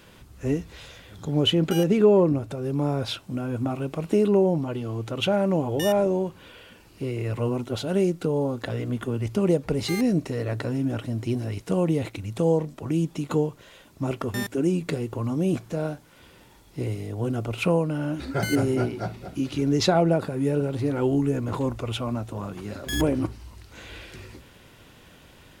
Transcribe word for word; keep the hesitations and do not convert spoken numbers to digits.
¿eh? Como siempre les digo, no está de más una vez más repartirlo. Mario Terzano, abogado, eh, Roberto Zaretto, académico de la historia, presidente de la Academia Argentina de Historia, escritor, político, Marcos Victorica, economista, eh, buena persona, eh, y quien les habla, Javier García Lagulle, mejor persona todavía. Bueno.